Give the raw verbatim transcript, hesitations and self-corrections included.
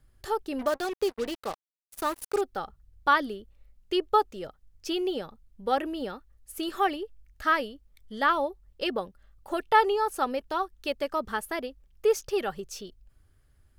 ବୌଦ୍ଧ କିମ୍ବଦନ୍ତୀଗୁଡ଼ିକ ସଂସ୍କୃତ, ପାଲି, ତିବ୍ବତୀୟ, ଚୀନୀୟ, ବର୍ମୀୟ, ସିଂହଳୀ, ଥାଇ, ଲାଓ ଏବଂ ଖୋଟାନୀୟ ସମେତ କେତେକ ଭାଷାରେ ତିଷ୍ଠି ରହିଛି ।